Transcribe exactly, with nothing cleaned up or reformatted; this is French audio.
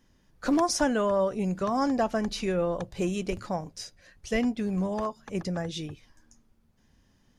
Commence alors une grande aventure au pays des contes, pleine d'humour et de magie.